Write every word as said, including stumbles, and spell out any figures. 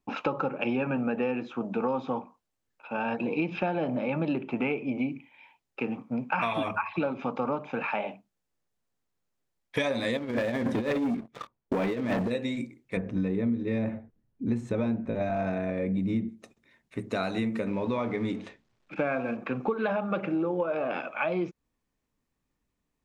وافتكر أيام المدارس والدراسة. فلقيت فعلا إن أيام الابتدائي دي كانت من أحلى اه أحلى الفترات في الحياة. فعلا ايام ايام ابتدائي وايام اعدادي كانت الايام اللي هي لسه بقى انت جديد في التعليم، كان الموضوع جميل. فعلا كان كل همك اللي هو عايز